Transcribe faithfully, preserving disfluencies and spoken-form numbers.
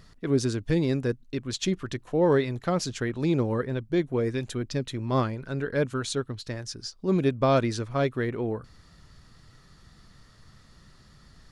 It was his opinion that it was cheaper to quarry and concentrate lean ore in a big way than to attempt to mine, under adverse circumstances, limited bodies of high-grade ore.